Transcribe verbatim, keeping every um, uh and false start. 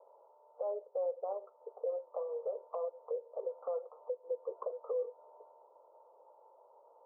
There is a bank secure standard of the Electronic Stability Control.